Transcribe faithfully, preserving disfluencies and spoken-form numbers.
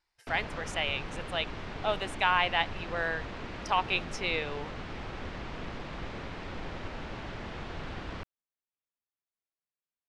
friends were saying, 'cause it's like, "Oh, this guy that you were talking to"